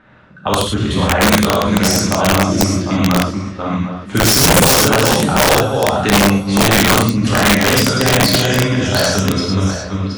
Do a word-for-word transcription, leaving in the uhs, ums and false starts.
ausdrücklich Heiligen gemessen waren, die dann für sich auch den sogenannten kleinen Rechtsverkehr einstellen, das heißt,